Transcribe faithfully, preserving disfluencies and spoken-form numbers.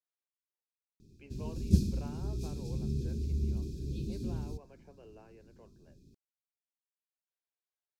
Bydd fory yn braf ar ôl amser cinio, heb law am y camylau yn y drodlen.